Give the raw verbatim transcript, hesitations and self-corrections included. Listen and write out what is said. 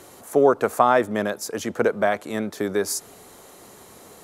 four to five minutes as you put it back into this